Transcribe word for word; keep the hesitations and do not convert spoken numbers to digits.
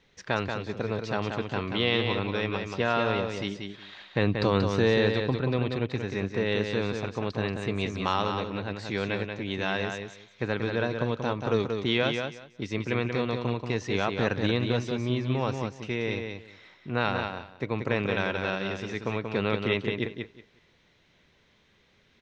descanso, estoy trasnochado mucho también, jugando demasiado y así. Entonces, yo comprendo mucho lo que se siente eso de uno estar como tan ensimismado en algunas acciones, actividades que tal vez no eran como tan productivas y simplemente uno como que se iba perdiendo a sí mismo, así que nada, te comprendo la verdad y es así como que uno lo quiere ir